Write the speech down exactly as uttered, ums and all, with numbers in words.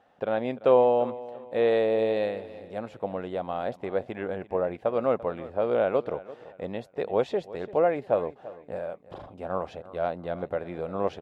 Entrenamiento, eh, ya no sé cómo le llama a este, iba a decir el polarizado, no, el polarizado era el otro. En este, o es este, el polarizado, eh, ya no lo sé, ya, ya me he perdido, no lo sé.